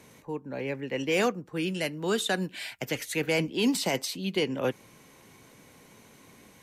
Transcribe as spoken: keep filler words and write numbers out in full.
på den, og jeg vil da lave den på en eller anden måde, sådan at der skal være en indsats i den, og